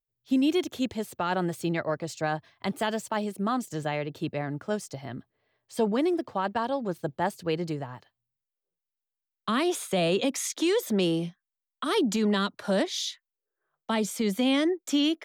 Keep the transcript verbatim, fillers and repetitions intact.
He needed to keep his spot on the senior orchestra and satisfy his mom's desire to keep Aaron close to him. So winning the quad battle was the best way to do that. I Say Excuse Me, I Do Not Push by Suzanne Teague